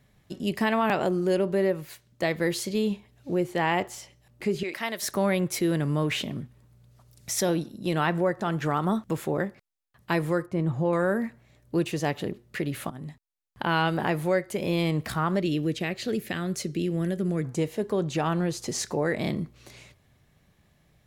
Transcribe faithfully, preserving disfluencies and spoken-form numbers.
You kind of want a little bit of diversity with that because you're kind of scoring to an emotion. So, you know, I've worked on drama before. I've worked in horror, which was actually pretty fun. Um, I've worked in comedy, which I actually found to be one of the more difficult genres to score in.